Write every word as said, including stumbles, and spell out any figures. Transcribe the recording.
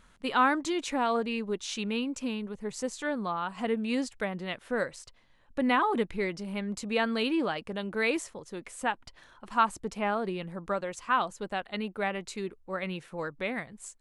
The armed neutrality which she maintained with her sister-in-law had amused Brandon at first, but now it appeared to him to be unladylike and ungraceful to accept of hospitality in her brother's house without any gratitude or any forbearance.